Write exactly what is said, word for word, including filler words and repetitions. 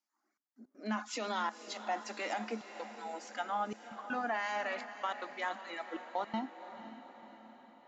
nazionale, cioè penso che anche tu lo conosca, no? Di che colore era il cavallo bianco di Napoleone?